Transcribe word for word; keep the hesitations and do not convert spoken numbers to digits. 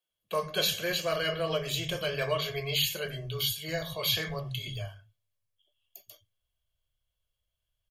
Poc després va rebre la visita del llavors ministre d'Indústria José Montilla.